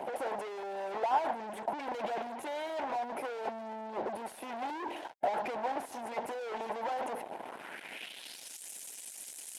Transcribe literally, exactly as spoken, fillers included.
de là, donc du coup l'inégalité, manque euh, de suivi, alors que bon, s'ils étaient, les devoirs étaient